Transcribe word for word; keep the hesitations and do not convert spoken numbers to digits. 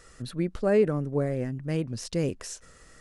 We played on the way and made mistakes.